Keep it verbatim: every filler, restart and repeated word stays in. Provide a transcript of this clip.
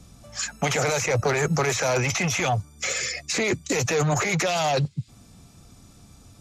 Muchas gracias por, por esa distinción. Sí, este, Mujica